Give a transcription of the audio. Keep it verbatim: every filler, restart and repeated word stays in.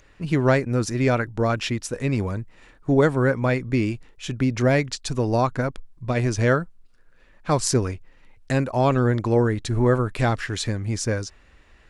You write in those idiotic broadsheets that anyone, whoever it might be, should be dragged to the lockup by his hair? How silly. And honor and glory to whoever captures him, he says.